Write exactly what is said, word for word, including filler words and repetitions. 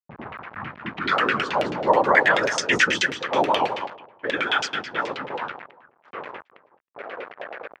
The world right now that's interesting. Oh wow. Made an announcement.